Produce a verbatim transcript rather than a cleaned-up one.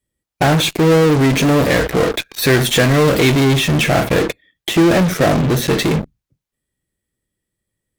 Asheboro Regional Airport serves general aviation traffic to and from the city.